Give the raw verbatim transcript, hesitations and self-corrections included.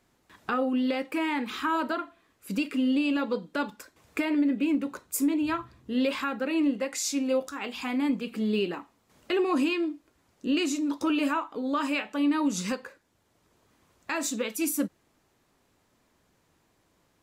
او لا كان حاضر في ديك الليله بالضبط، كان من بين دوك الثمانيه اللي حاضرين لداك الشيء اللي وقع لحنان ديك الليله. المهم اللي جيت نقول لها الله يعطينا وجهك، اش بعتي سب